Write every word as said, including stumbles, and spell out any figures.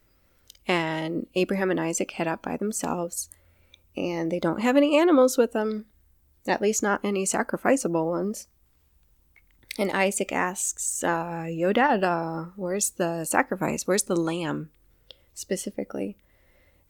And Abraham and Isaac head out by themselves, and they don't have any animals with them, at least not any sacrificable ones. And Isaac asks, uh, yo, Dad, uh, where's the sacrifice? Where's the lamb, specifically?